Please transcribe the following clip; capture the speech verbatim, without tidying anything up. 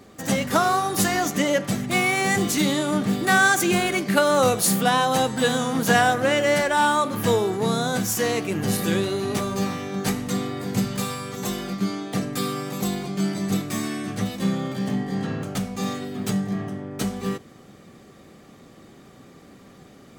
Home sales dip in June, nauseating corpse flower blooms. I read it all before one second was through.